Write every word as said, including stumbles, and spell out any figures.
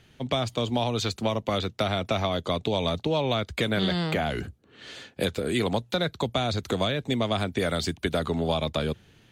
On päästä olisi mahdollisesti varpaiset tähän ja tähän aikaan tuolla ja tuolla, että kenelle mm. käy. Että ilmoitteletko, pääsetkö vai et, niin mä vähän tiedän sit, pitääkö mun varata jo